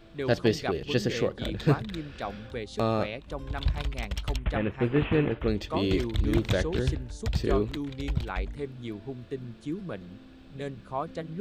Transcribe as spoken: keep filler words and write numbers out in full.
That's basically it. It's just a shortcut. uh, and its position is going to be move vector two.